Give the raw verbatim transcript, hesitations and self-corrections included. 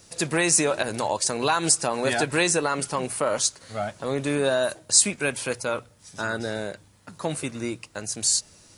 We have to braise the, uh, not ox tongue, lamb's tongue. We have yeah. to braise the lamb's tongue first. Right. And we're going to do uh, a sweetbread fritter and uh, a confit leek and some